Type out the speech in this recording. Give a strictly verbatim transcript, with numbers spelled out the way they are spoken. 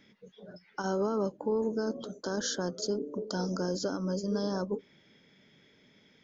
Aba bakobwa tutashatse gutangaza amazina yabo